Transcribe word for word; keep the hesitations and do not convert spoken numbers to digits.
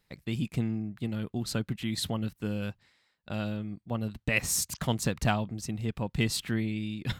that he can, you know, also produce one of the um, one of the best concept albums in hip hop history.